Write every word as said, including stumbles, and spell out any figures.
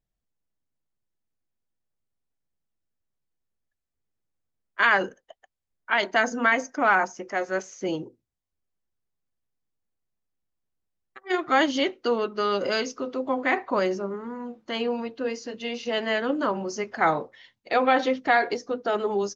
Ah, aí tá as mais clássicas, assim. Eu gosto de tudo, eu escuto qualquer coisa, não tenho muito isso de gênero, não, musical. Eu gosto de ficar escutando música